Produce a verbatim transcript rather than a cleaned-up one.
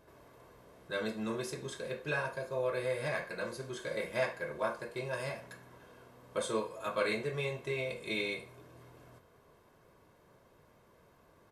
não vai ser buscar é placa que agora é hack, não vai ser buscar é hacker, o que quem é hack. Mas aparentemente é